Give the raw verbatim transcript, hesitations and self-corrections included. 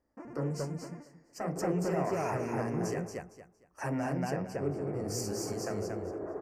东西，像宗教很难讲，很难讲，有里面实际上